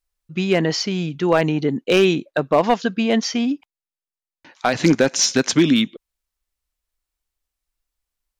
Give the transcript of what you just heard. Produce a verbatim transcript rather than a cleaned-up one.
B and a C, do I need an A above of the B and C? I think that's that's really